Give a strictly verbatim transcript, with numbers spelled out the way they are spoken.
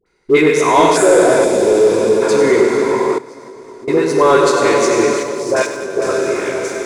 It is also a material cause, inasmuch as it is susceptible to the acid.